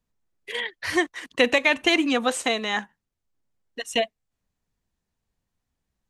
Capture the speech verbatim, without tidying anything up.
Tem até carteirinha você, né? Você-